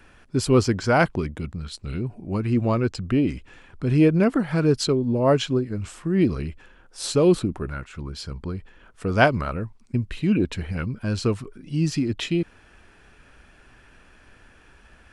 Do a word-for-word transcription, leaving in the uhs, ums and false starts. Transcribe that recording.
This was exactly, goodness knew, what he wanted to be, but he had never had it so largely and freely, so supernaturally simply, for that matter, imputed to him as of easy achievement.